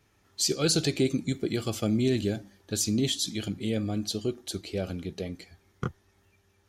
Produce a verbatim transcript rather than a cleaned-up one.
Sie äußerte gegenüber ihrer Familie, dass sie nicht zu ihrem Ehemann zurückzukehren gedenke.